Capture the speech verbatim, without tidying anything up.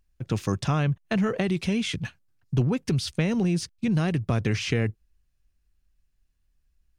of her time and her education. The victims' families, united by their shared